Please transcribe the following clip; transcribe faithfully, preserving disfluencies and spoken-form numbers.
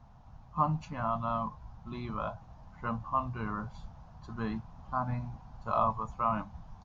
Ponciano Leiva from Honduras to be planning to overthrow him.